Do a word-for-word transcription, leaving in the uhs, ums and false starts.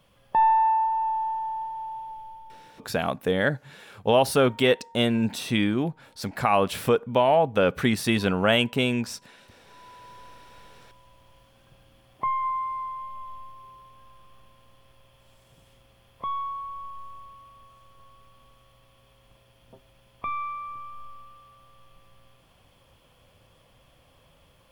Out there. We'll also get into some college football, the preseason rankings.